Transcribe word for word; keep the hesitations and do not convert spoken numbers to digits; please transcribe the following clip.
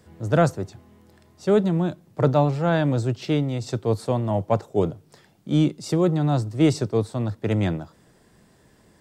Здравствуйте! Сегодня мы продолжаем изучение ситуационного подхода. И сегодня у нас две ситуационных переменных.